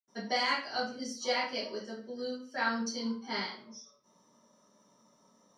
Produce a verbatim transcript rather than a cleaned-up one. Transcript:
The back of his jacket with a blue fountain pen.